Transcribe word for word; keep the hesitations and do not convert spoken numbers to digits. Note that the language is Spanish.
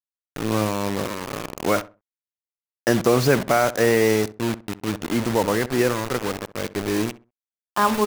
No, no, no. Bueno, entonces, pa, eh, tú- tú- tú- ¿y tu papá qué pidieron? No recuerdo. ¿Qué pedí?